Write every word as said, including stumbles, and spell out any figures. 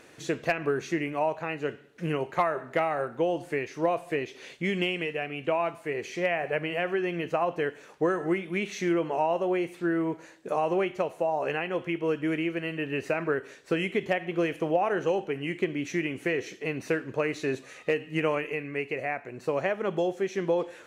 September, shooting all kinds of, you know, carp, gar, goldfish, rough fish, you name it. I mean, dogfish, shad, I mean, everything that's out there. We're, we we shoot them all the way through, all the way till fall. And I know people that do it even into December. So you could technically, if the water's open, you can be shooting fish in certain places, and, you know, and make it happen. So having a bow fishing boat,